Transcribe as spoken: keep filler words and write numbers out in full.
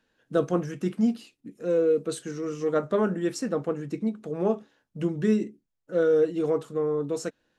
D'un point de vue technique, euh, parce que je, je regarde pas mal l'U F C, d'un point de vue technique, pour moi, Doumbé, euh, il rentre dans, dans sa